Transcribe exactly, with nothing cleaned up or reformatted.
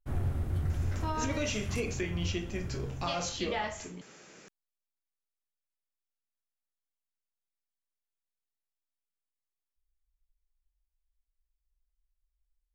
It's because she takes the initiative to ask you out to me.